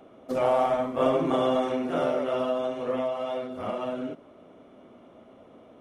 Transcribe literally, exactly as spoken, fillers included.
Sampamangkalang rakan